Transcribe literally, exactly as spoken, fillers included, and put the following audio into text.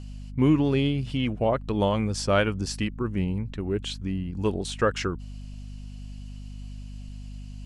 Moodily, he walked along the side of the steep ravine to which the little structure